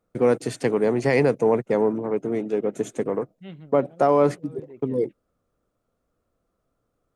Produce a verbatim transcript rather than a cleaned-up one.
করার চেষ্টা করি। আমি জানি না তোমার কেমন ভাবে তুমি এনজয় করার চেষ্টা করো, হুম হুম, বাট আমি তাও আর কি, ওইভাবে দেখি আর আসলে কি।